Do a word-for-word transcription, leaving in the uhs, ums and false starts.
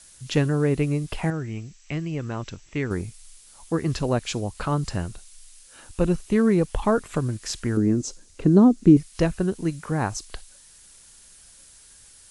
generating and carrying any amount of theory or intellectual content. But a theory apart from experience cannot be definitely grasped.